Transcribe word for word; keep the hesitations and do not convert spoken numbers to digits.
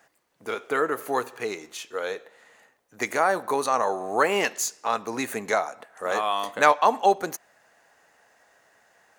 the third or fourth page, right? The guy goes on a rant on belief in God, right? Oh, okay. Now, I'm open to